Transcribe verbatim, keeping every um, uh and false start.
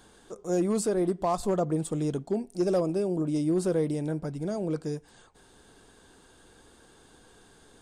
User ID password அப்படின்னு சொல்லி இருக்கும். இதில் வந்து உங்களுடைய யூசர் ஐடி என்னன்னு பார்த்தீங்கன்னா உங்களுக்கு